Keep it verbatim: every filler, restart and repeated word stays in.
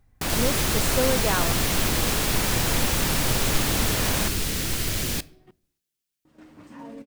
Miss Priscilla Gallup.